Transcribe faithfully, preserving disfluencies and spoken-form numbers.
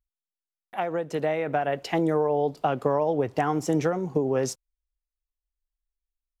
I read today about a ten-year-old uh, girl with Down syndrome who was